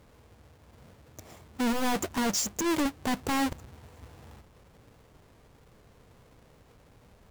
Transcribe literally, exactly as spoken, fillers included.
Влад а четыре попал